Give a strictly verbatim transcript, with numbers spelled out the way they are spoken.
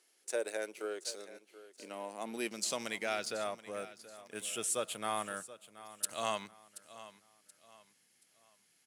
Ted Hendricks, and you know, I'm leaving so many guys out, but it's just such an honor. Um,